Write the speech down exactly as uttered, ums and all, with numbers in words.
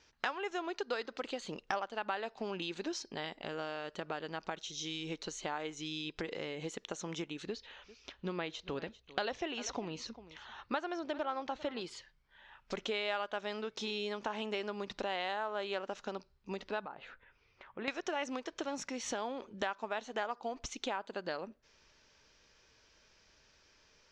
É um livro muito doido porque, assim, ela trabalha com livros, né? Ela trabalha na parte de redes sociais e é, receptação de livros numa editora. Ela é feliz com isso, mas ao mesmo tempo ela não tá feliz. Porque ela tá vendo que não tá rendendo muito pra ela e ela tá ficando muito pra baixo. O livro traz muita transcrição da conversa dela com o psiquiatra dela.